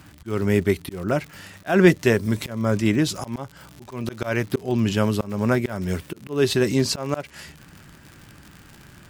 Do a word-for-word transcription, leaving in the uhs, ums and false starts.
görmeyi bekliyorlar. Elbette mükemmel değiliz ama bu konuda gayretli olmayacağımız anlamına gelmiyor. Dolayısıyla insanlar